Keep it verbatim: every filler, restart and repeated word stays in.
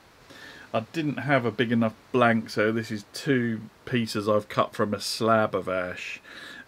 I didn't have a big enough blank, so this is two pieces I've cut from a slab of ash.